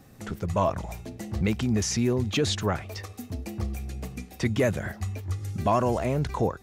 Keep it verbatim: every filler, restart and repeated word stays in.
with the bottle, making the seal just right. Together, bottle and cork